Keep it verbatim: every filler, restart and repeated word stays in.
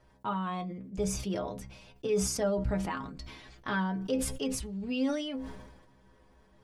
on this field is so profound. Um, it's it's really